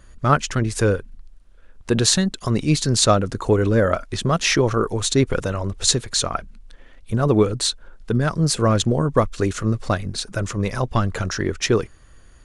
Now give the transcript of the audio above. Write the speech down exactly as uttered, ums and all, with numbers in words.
March twenty-third. The descent on the eastern side of the Cordillera is much shorter or steeper than on the Pacific side. In other words, the mountains rise more abruptly from the plains than from the alpine country of Chile.